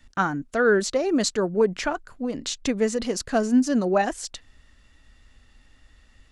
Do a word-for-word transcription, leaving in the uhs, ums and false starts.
On Thursday, Mister Woodchuck went to visit his cousins in the West.